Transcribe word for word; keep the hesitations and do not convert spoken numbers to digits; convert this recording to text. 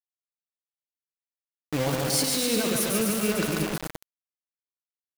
私なんか散々なんか